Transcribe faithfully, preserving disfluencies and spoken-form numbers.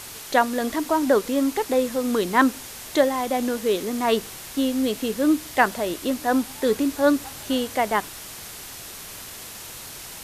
Trong lần tham quan đầu tiên cách đây hơn mười năm, trở lại Đại Nội Huế lần này, chị Nguyễn Thị Hưng cảm thấy yên tâm, tự tin hơn khi cài đặt